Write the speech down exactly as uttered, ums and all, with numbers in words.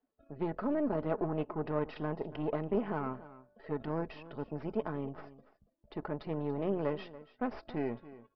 Willkommen bei der Unico Deutschland GmbH. Für Deutsch drücken Sie die eins. To continue in English, press two.